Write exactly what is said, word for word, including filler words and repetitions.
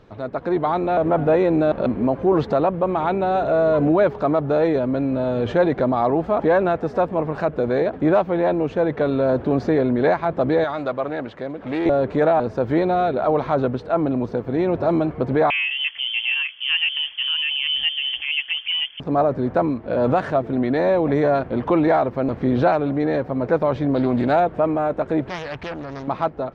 احنا تقريبا عندنا مبدئيا ما نقولش تلبم، عندنا موافقه مبدئيه من شركه معروفه في انها تستثمر في الخط هذايا، اضافه لانه الشركه التونسيه للملاحه طبيعي عندها برنامج كامل لكراء سفينه، اول حاجه باش تامن المسافرين وتامن بطبيعه الثمرات اللي تم ضخها في الميناء، واللي هي الكل يعرف ان في جهر الميناء فما ثلاثة وعشرين مليون دينار، فما تقريبا كامله للمحطه